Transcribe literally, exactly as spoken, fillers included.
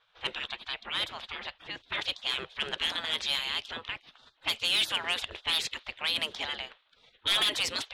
and protect right after the two thirty p m from the Ballina G I I complex. Take the usual route and finish at the Green in Killaloe. All entries must